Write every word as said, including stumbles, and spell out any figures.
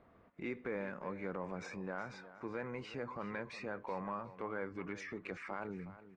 είπε ο γερο-Βασιλιάς, που δεν είχε χωνέψει ακόμα το γαϊδουρίσιο κεφάλι.